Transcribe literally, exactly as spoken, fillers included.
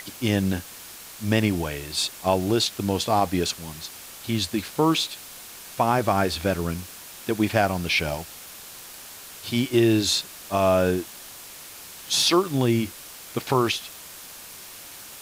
in many ways. I'll list the most obvious ones. He's the first Five Eyes veteran that we've had on the show. He is uh, certainly the first